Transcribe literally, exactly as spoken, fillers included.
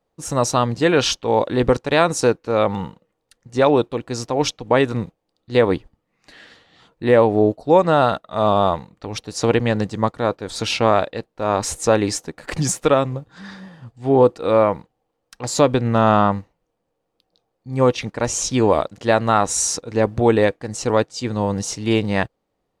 на самом деле, что либертарианцы это делают только из-за того, что Байден левый, левого уклона, потому что современные демократы в США это социалисты, как ни странно. Вот, особенно не очень красиво для нас, для более консервативного населения,